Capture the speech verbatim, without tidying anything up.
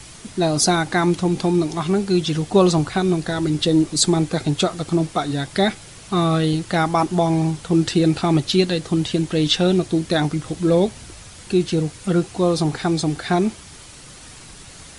là xa cam thông thông nặng óc nó cứ chỉ đủ cô là sòng khăn nông ca bình trình Usman ta khẩn chọn ta không bạ giá cá rồi cả bạn bong thôn thiên thao mà chia đây thôn thiên pressure nó tu tàng bị phục lốt cứ chỉ đủ cô là sòng khăn sòng khăn